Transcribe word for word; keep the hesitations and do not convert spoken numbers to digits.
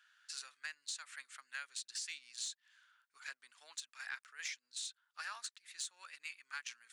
As of men suffering from nervous disease who had been haunted by apparitions, I asked if he saw any imaginary